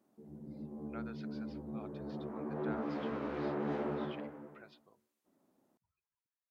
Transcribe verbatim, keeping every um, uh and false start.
Another successful artist among the dance stars was Jane Crespo.